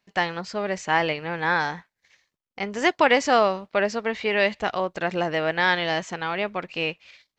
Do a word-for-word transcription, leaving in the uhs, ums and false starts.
tan no sobresalen, no nada. Entonces por eso, por eso prefiero estas otras, las de banano y la de zanahoria, porque